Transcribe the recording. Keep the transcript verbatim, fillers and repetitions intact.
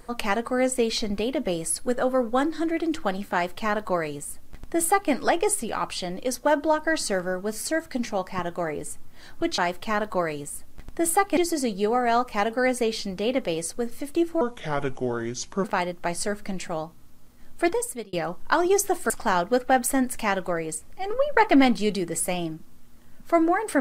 A categorization database with over one hundred twenty-five categories. The second legacy option is WebBlocker Server with Surf Control categories, which have five categories. The second uses a U R L categorization database with fifty-four categories provided by Surf Control. For this video, I'll use the first cloud with WebSense categories, and we recommend you do the same. For more information,